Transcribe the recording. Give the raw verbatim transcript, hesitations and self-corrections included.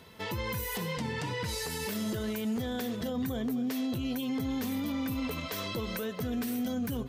නොයන ගමන් ගිහින් ඔබ දුන්නු දුක්